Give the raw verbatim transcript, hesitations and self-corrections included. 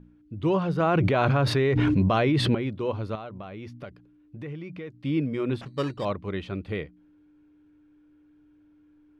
दो हज़ार ग्यारह से बाईस मई दो हज़ार बाईस तक दिल्ली के तीन म्यूनिसिपल कॉरपोरेशन थे।